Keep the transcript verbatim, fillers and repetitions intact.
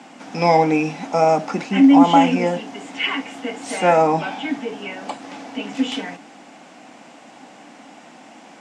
normally uh, put heat on my hair. So, thanks for sharing.